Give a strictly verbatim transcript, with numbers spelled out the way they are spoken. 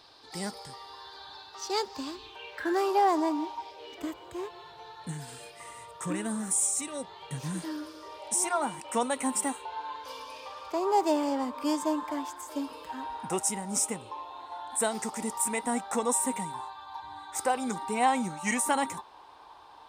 出会った。シアンテ、この色は何？歌って。うん、これは白だな。白はこんな感じだ。二人の出会いは偶然か必然か。どちらにしても残酷で冷たいこの世界は二人の出会いを許さなかった。